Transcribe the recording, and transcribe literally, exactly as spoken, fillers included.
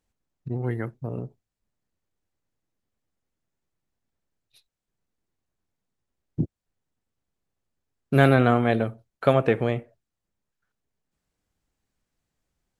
Uy, ajá. No, no, no, Melo. ¿Cómo te fue?